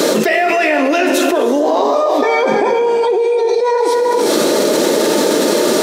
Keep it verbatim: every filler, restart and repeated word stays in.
Family and lives for love.